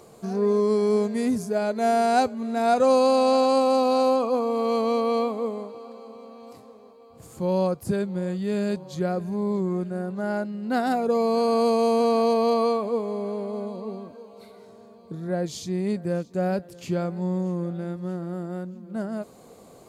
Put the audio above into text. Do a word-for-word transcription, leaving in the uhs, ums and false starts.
رو میزنم نرو فاطمه جوون من نرو رشید قد کمون من نرو